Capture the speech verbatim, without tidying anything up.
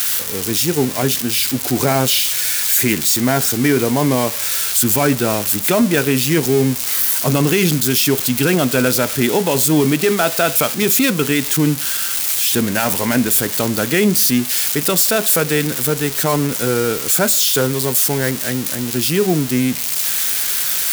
Regierung eigentlich Courage fehlt. Sie machen mehr oder Männer so weiter wie die Gambia-Regierung und dann regen sich auch die Geringe an der L S A P aber so mit dem was mir viel berät tun stimmen aber am Endeffekt dann dagegen sie mit der Stadt für den für die kann äh, feststellen dass eine, eine, eine Regierung die